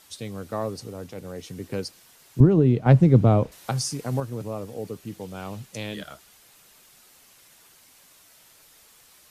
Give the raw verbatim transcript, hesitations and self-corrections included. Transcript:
interesting regardless with our generation, because really I think about, I see, I'm working with a lot of older people now, and yeah.